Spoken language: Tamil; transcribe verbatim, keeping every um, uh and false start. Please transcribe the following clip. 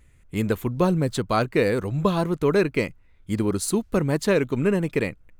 இந்த ஃபுட்பால் மேட்ச்ச பார்க்க ரொம்ப ஆர்வத்தோட இருக்கேன். இது ஒரு சூப்பர் மேட்ச்சா இருக்கும்னு நினைக்கிறேன்.